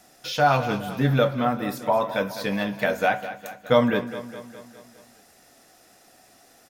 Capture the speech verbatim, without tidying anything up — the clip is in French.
charge du développement des sports traditionnels kazakhs comme le